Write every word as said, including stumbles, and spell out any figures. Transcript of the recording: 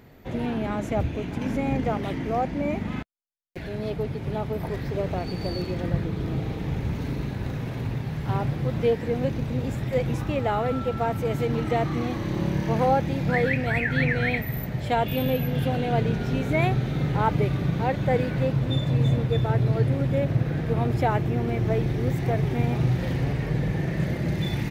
यहाँ से आपको चीज़ें जामा क्लॉथ में, लेकिन ये कोई कितना कोई खूबसूरत आर्टिकल है ये वाला। देखिए आप खुद देख रहे होंगे कितनी इस इसके अलावा इनके पास ऐसे मिल जाती हैं बहुत ही भाई मेहंदी में, शादियों में यूज़ होने वाली चीज़ें। आप देखें हर तरीके की चीज़ इनके पास मौजूद है जो हम शादियों में भाई यूज़ करते हैं।